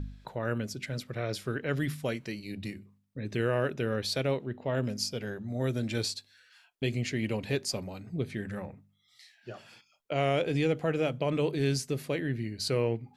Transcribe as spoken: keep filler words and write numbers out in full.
requirements that transport has for every flight that you do, right? There are there are set out requirements that are more than just making sure you don't hit someone with your drone. Yeah. Uh, the other part of that bundle is the flight review. So